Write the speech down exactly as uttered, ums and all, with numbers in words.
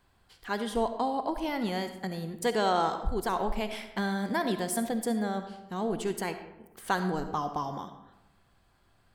他就说哦 OK 啊，你的你这个护照 OK， 嗯、呃，那你的身份证呢？然后我就在翻我的包包嘛，